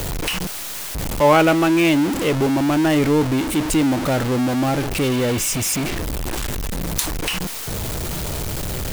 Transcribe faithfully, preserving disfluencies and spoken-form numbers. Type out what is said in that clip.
Ohala mang'eny e boma ma Nairobi itimo kar romo mar K I C C.